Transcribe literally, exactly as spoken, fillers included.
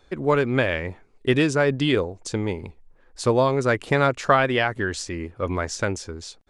what it may, it is ideal to me, so long as I cannot try the accuracy of my senses.